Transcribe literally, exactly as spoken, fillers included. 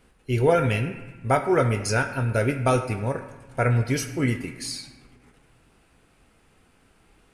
Igualment, va polemitzar amb David Baltimore per motius polítics.